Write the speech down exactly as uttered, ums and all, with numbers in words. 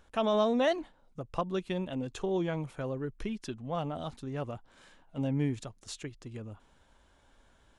"Come along then." The publican and the tall young fellow repeated one after the other, and they moved up the street together.